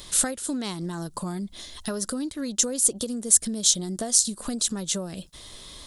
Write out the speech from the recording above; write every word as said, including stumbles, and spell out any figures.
Frightful man, Malicorn, I was going to rejoice at getting this commission, and thus you quench my joy.